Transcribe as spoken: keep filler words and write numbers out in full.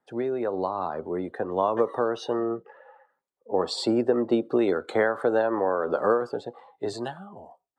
It's really alive, where you can love a person or see them deeply or care for them or the earth or something, is now.